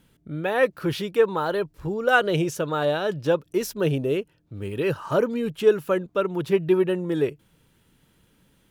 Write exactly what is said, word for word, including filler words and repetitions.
मैं खुशी के मारे फूला नहीं समाया जब इस महीने मेरे हर म्यूचुअल फ़ंड पर मुझे डिविडेंड मिले।